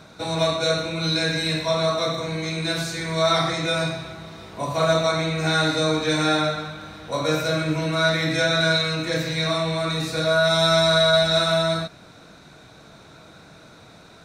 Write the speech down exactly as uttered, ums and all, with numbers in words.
ربكم الذي خلقكم من نفس واحدة وخلق منها زوجها وبث منهما رجالا كثيرا ونساء